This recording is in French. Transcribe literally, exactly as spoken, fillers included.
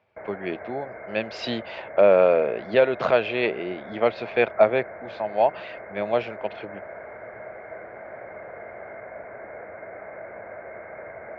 polluer et tout, même si, heu, il y a le trajet et il va se faire avec ou sans moi, mais moi je ne contribue